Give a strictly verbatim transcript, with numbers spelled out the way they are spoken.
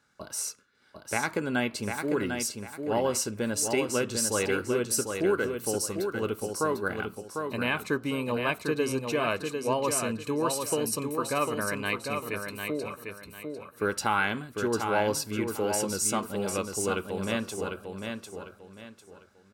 Back in the nineteen forties, Wallace had been a state legislator who had supported Folsom's political program, and after being elected as a judge, Wallace endorsed Folsom for governor in nineteen fifty-four. For a time, George Wallace viewed Folsom as something of a political mentor.